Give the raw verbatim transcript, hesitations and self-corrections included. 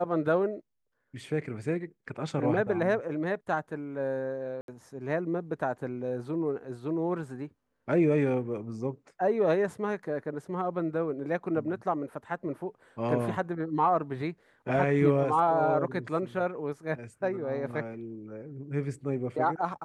اب اند داون. مش فاكر، بس هي كانت اشهر الماب واحده اللي هي عامه. اللي هي بتاعت ال... اللي هي الماب بتاعت الزون الزون وورز دي. ايوه ايوه ب- بالظبط. ايوه هي اسمها ك... كان اسمها اب اند داون، اللي هي كنا بنطلع من فتحات من فوق. كان في اه حد بيبقى معاه ار بي جي، وحد يبقى ايوه معاه ستار روكيت لانشر و... ايوه هي ستار فاكر. الهيفي سنايبر، يا فاكر.